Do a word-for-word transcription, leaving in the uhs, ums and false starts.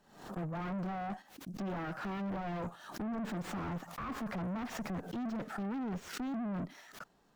Rwanda, D R Congo, women from South Africa, Mexico, Egypt, Peru, Sweden,